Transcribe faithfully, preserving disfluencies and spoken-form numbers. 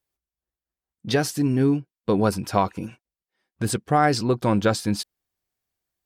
Justin knew, but wasn't talking. The surprised look on Justin's